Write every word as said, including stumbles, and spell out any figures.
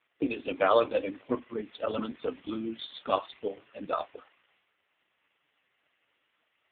It is a ballad that incorporates elements of blues, gospel, and opera.